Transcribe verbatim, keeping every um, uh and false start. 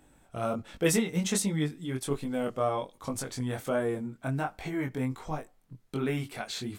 Um, but it's interesting you, you were talking there about contacting the F A and, and that period being quite bleak actually